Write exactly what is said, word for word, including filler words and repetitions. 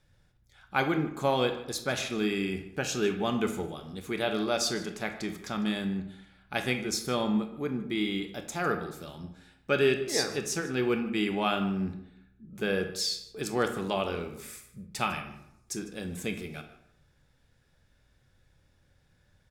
I wouldn't call it especially, especially a wonderful one. If we'd had a lesser detective come in, I think this film wouldn't be a terrible film, but it yeah. it certainly wouldn't be one that is worth a lot of time to and thinking of.